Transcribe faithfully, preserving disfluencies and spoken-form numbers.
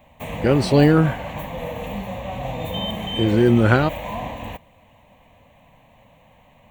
Gunslinger is in the house.